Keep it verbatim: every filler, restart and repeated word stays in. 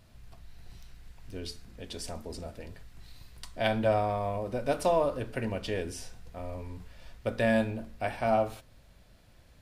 there's it just samples nothing. And uh, that, that's all it pretty much is. Um, but then I have